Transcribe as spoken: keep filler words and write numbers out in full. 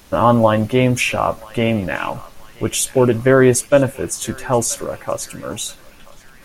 the online game shop GameNow, which sported various benefits to Telstra customers.